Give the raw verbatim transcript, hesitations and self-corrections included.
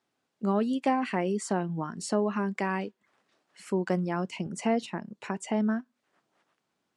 我依家喺上環蘇蝦街，附近有停車場泊車嗎